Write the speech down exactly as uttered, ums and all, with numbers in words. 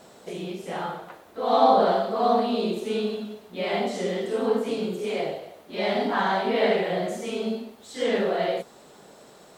吉祥，多闻公益经，言持诸境界，言谈悦人心，是为